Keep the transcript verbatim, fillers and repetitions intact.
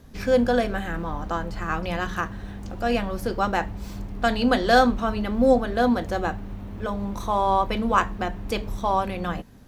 ขึ้นก็เลยมาหาหมอตอนเช้าเนี่ยแหละค่ะแล้วก็ยังรู้สึกว่าแบบตอนนี้เหมือนเริ่มพอมีน้ำมูกมันเริ่มเหมือนจะแบบลงคอเป็นหวัดแบบเจ็บคอหน่อยๆ